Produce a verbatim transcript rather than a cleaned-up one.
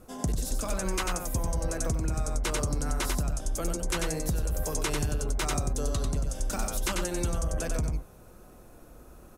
Bitches calling my phone like I'm locked up non-stop. From the plane to the fucking helicopter, yeah. Cops pulling up like I'm